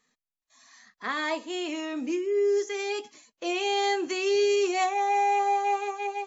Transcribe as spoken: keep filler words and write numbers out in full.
I hear music in the air.